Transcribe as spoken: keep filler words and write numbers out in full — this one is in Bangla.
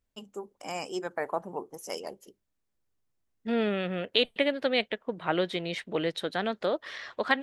একটু আহ, এই ব্যাপারে কথা বলতে চাই আর কি। হুম হুম, এটা কিন্তু তুমি একটা খুব ভালো জিনিস বলেছো জানো তো। ওখানে